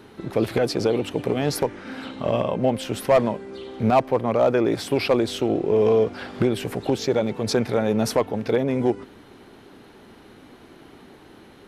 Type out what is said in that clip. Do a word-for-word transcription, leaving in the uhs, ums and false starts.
Kvalifikacije za Evropsko prvenstvo. Momci su stvarno naporno radili, slušali su, bili su fokusirani, koncentrirani na svakom treningu.